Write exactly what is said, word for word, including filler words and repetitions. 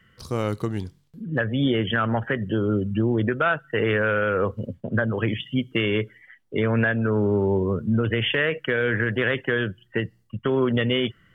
euh, commune. La vie est généralement faite de, de haut et de bas. C'est, euh, on a nos réussites et, et on a nos, nos échecs. Je dirais que c'est plutôt une année